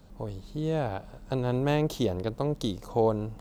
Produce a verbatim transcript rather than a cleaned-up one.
โหยเหี้ยอันนั้นแม่งเขียนกันต้องกี่คน